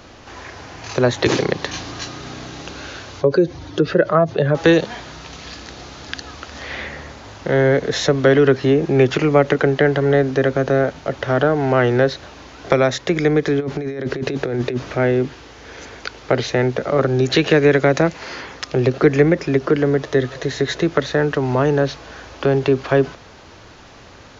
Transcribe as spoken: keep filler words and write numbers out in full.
Plastic limit. Okay, तो फिर आप यहाँ पे ए, सब वैल्यू रखिए। नेचुरल वाटर कंटेंट हमने दे रखा था अट्ठारह माइनस प्लास्टिक लिमिट जो अपनी दे रखी थी पच्चीस परसेंट, और नीचे क्या दे रखा था लिक्विड लिमिट, लिक्विड लिमिट दे रखी थी साठ परसेंट माइनस पच्चीस